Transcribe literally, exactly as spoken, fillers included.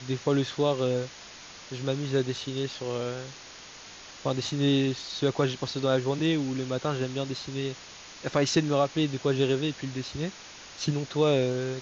Des fois le soir, euh, je m'amuse à dessiner sur... Euh... Enfin, dessiner ce à quoi j'ai pensé dans la journée, ou le matin, j'aime bien dessiner... Enfin, essayer de me rappeler de quoi j'ai rêvé et puis le dessiner. Sinon, toi, euh,